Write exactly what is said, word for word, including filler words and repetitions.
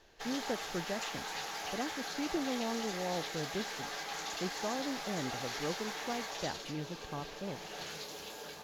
through such projections, but after creeping along the wall for a distance, they saw the end of a broken flagstaff near the top edge.